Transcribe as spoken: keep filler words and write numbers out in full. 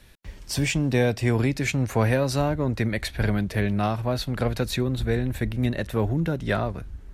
Zwischen der theoretischen Vorhersage und dem experimentellen Nachweis von Gravitationswellen vergingen etwa hundert Jahre.